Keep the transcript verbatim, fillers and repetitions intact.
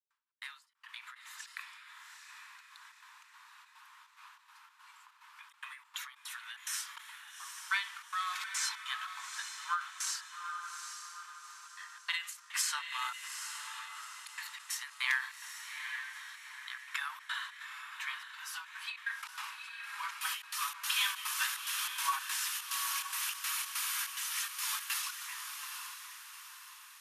It was to be pretty sick. And we will transfer this breadcrumbs and open works. I did stick some uh, toothpicks in there. There we go. Transfer this over here. Work my on camera, but watch.